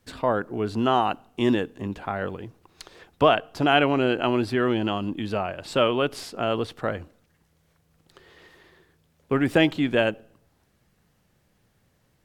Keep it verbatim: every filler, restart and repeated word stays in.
heart was not in it entirely. But tonight I want to I want to zero in on Uzziah. So let's uh, let's pray. Lord, we thank you that